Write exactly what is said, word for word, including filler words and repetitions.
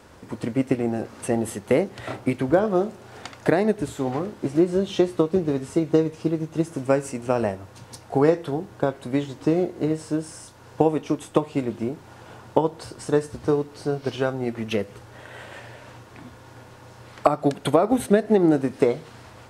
потребители на Ц Н С Т и тогава крайната сума излиза шестстотин деветдесет и девет хиляди триста двадесет и два лева, което, както виждате, е с повече от сто хиляди от средствата от държавния бюджет. Ако това го сметнем на дете,